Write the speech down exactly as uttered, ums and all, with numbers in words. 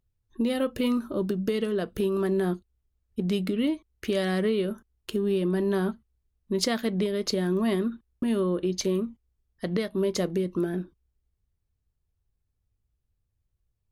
Lyetopiny obibedo lapiny manok i digri pyeraryo ki wiye manok nicake dike ca angwen me o i ceng adek me cabit man.